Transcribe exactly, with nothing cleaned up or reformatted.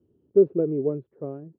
Just let me once try.